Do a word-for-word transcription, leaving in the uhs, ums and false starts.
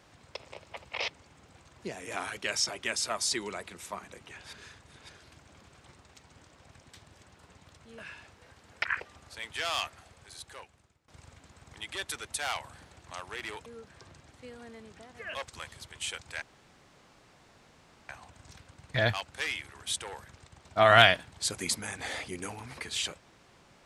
Yeah, yeah, I guess, I guess I'll see what I can find, I guess. Saint John, this is Cope. When you get to the tower, my radio... You feeling any better? Uplink has been shut down. Okay. I'll pay you to restore it. All right. So these men, you know them? Because shut...